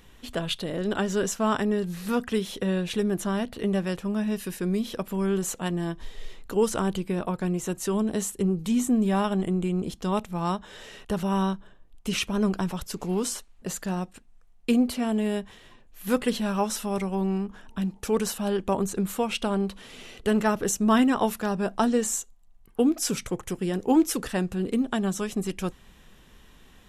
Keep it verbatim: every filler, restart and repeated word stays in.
darstellen. Also es war eine wirklich äh, schlimme Zeit in der Welthungerhilfe für mich, obwohl es eine großartige Organisation ist. In diesen Jahren, in denen ich dort war, da war die Spannung einfach zu groß. Es gab interne wirkliche Herausforderungen, ein Todesfall bei uns im Vorstand. Dann gab es meine Aufgabe, alles umzustrukturieren, umzukrempeln in einer solchen Situation.